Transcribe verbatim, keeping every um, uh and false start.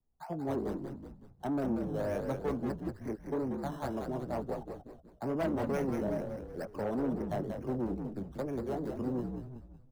اما باخد مطلق الفورم بتاعها المجموعه بتاع الضغط. اما بقى الموضوع القوانين بتاع البروبي الانسان اللي بيعمل بروبي